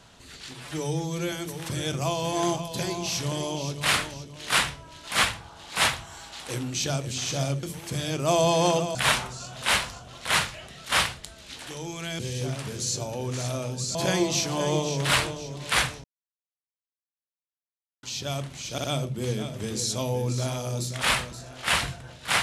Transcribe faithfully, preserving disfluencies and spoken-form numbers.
دور فراق تن شد امشب شب فراق دور وصال است تن شد شب شب وصال است